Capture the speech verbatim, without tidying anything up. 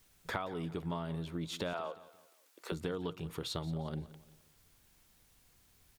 colleague of mine has reached out because they're looking for someone